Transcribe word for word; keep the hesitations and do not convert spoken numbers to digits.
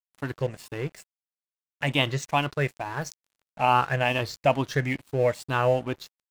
critical mistakes. Again, just trying to play fast. Uh, and I just double tribute for Snowell, which